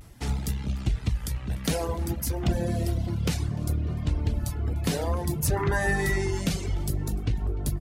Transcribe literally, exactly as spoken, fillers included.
Come to me, come to me.